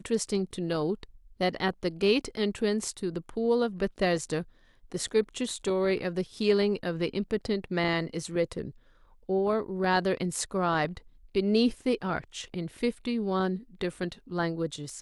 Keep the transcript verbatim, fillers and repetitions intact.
Interesting to note that at the gate entrance to the pool of Bethesda, the scripture story of the healing of the impotent man is written, or rather inscribed, beneath the arch in fifty-one different languages.